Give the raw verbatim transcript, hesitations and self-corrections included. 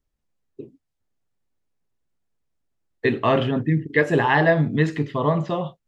الارجنتين في كاس العالم مسكت فرنسا